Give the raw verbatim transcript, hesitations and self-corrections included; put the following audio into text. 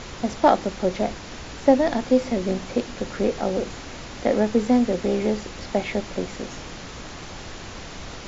As part of the project, seven artists have been picked to create artworks that represent the various special places.